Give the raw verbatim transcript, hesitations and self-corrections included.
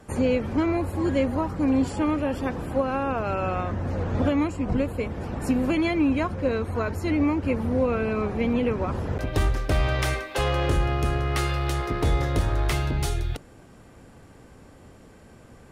C'est vraiment fou de voir comme ils changent à chaque fois. Euh, vraiment, je suis bluffée. Si vous venez à New York, il euh, faut absolument que vous euh, veniez le voir.